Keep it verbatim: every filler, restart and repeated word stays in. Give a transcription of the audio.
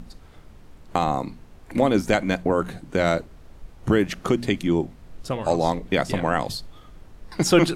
Um, one is that network, that bridge could take you somewhere along, else. yeah, somewhere yeah. else. So